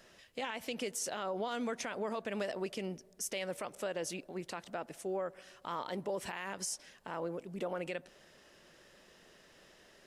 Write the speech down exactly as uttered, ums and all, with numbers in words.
Yeah, I think it's uh, one we're trying. We're hoping that we can stay on the front foot, as we've talked about before, uh, in both halves. Uh, we we don't want to get a